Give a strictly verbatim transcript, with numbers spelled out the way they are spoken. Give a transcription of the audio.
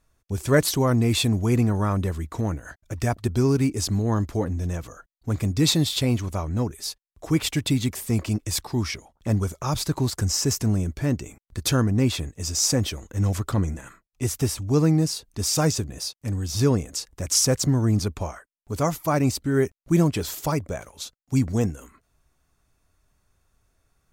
With threats to our nation waiting around every corner, adaptability is more important than ever. When conditions change without notice, quick strategic thinking is crucial. And with obstacles consistently impending, determination is essential in overcoming them. It's this willingness, decisiveness, and resilience that sets Marines apart. With our fighting spirit, we don't just fight battles, we win them.